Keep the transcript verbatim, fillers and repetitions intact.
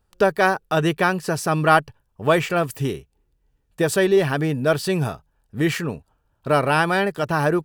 गुप्तका अधिकांश सम्राट वैष्णव थिए, त्यसैले हामी नरसिंह, विष्णु र रामायण कथाहरू